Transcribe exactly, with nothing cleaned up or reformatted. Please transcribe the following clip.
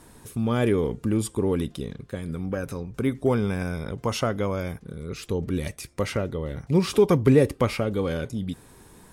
Марио плюс кролики. Kind of Battle. Прикольная, пошаговая. Что, блядь, пошаговая? Ну, что-то, блядь, пошаговое, отъеби.